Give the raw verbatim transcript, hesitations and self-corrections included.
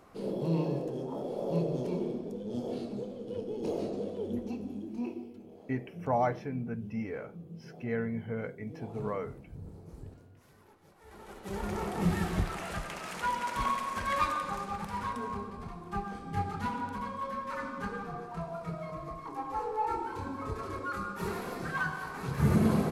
It frightened the deer, scaring her into the road.